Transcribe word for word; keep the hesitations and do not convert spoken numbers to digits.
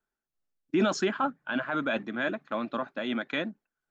دي نصيحة أنا حابب أقدمها لك لو أنت رحت أي مكان